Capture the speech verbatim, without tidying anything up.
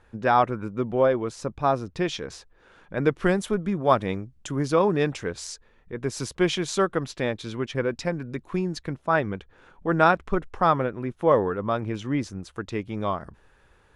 doubted that the boy was supposititious, and the prince would be wanting, to his own interests, if the suspicious circumstances which had attended the queen's confinement were not put prominently forward among his reasons for taking arms.